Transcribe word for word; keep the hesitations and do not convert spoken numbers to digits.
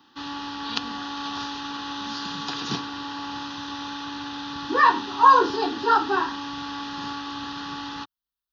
Grab ocean jumper!